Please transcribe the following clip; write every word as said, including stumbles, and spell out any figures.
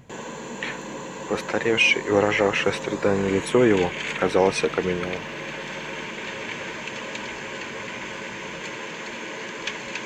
Постаревшее и выражавшее страдание лицо его, казалось, окаменело.